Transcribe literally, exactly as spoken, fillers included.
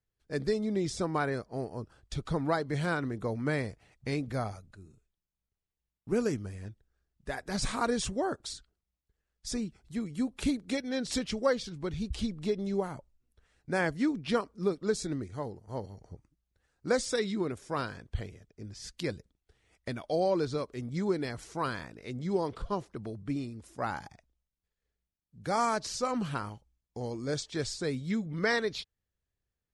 And then you need somebody on, on to come right behind them and go, man, ain't God good? Really, man, that that's how this works. See, you you keep getting in situations, but he keep getting you out. Now, if you jump, look, listen to me. Hold on, hold on, hold on. Let's say you in a frying pan, in the skillet, and the oil is up, and you in there frying, and you uncomfortable being fried. God somehow, or let's just say you managed